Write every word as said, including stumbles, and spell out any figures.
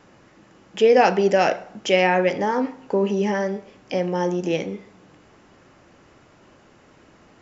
J dot B dot Jeyaretnam Goh Yihan and Mah Li Lian